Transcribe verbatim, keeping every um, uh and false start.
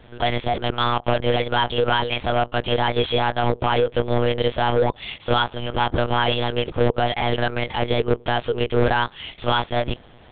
पंचायत में महापौर राजबाकी वाले सभापति राजेश यादव, उपायुक्त मोहिंद्र साहू, स्वास्थ्य विभाग प्रभारी अमित खोकर, एल रमेश, अजय गुप्ता, सुमित वोरा, स्वास्थ्य अधिकारी